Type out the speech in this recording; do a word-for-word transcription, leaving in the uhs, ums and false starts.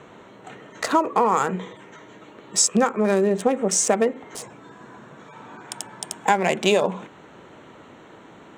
Come on. It's not I'm gonna do twenty-four seven. I have an ideal.